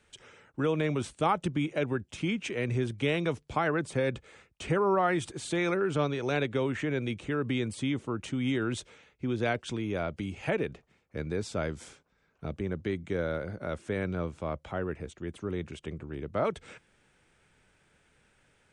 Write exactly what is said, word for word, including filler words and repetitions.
Real name was thought to be Edward Teach, and his gang of pirates had terrorized sailors on the Atlantic Ocean and the Caribbean Sea for two years. He was actually uh, beheaded in this. I've uh, been a big uh, uh, fan of uh, pirate history. It's really interesting to read about.